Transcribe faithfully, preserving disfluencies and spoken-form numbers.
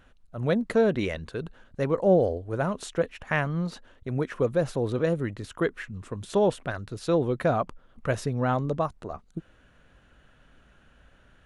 and when Curdie entered, they were all, with outstretched hands, in which were vessels of every description, from saucepan to silver cup, pressing round the butler.